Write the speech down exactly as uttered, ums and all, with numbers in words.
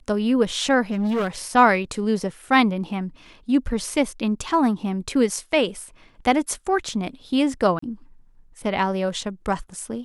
Though you assure him you are sorry to lose a friend in him, you persist in telling him to his face that it's fortunate he is going," said Alyosha breathlessly.